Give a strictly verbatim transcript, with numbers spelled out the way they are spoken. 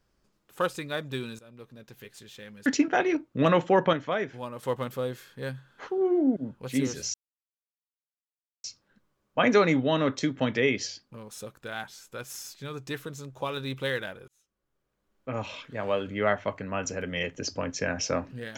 First thing I'm doing is I'm looking at the fixtures, Seamus. Your team value? one oh four point five. one oh four point five, yeah. Whew, What's Jesus. Yours? Mine's only one oh two point eight. Oh, suck that. That's, you know, the difference in quality player that is. Oh, yeah, well, you are fucking miles ahead of me at this point, yeah, so. Yeah.